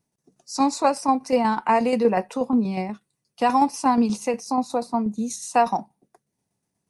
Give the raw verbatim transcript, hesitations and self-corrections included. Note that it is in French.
cent soixante et un allée de la Tournière, quarante-cinq mille sept cent soixante-dix Saran